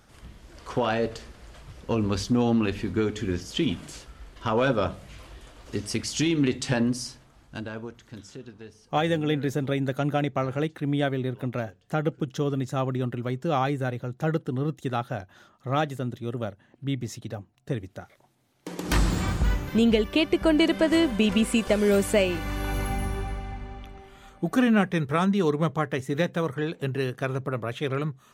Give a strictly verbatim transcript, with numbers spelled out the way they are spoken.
quiet, almost normal if you go to the streets. However, it's extremely tense. ஆயுதங்களின்றி சென்ற இந்த கண்காணிப்பாளர்களை கிரிமியாவில் இருக்கின்ற தடுப்பு சோதனை சாவடி ஒன்றில் வைத்து ஆயுதாரிகள் தடுத்து நிறுத்தியதாக ராஜதந்திரி ஒருவர் பிபிசியிடம் தெரிவித்தார். நீங்கள் கேட்டுக்கொண்டிருப்பது பிபிசி தமிழோசை. உக்ரைன் நாட்டின் பிராந்திய ஒருமைப்பாட்டை சிதைத்தவர்கள் என்று கருதப்படும் ரஷ்யர்களும்